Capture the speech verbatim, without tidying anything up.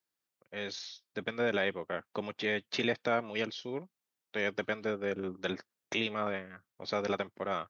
Es, depende de la época. Como Chi- Chile está muy al sur, te- depende del, del clima de, o sea, de la temporada.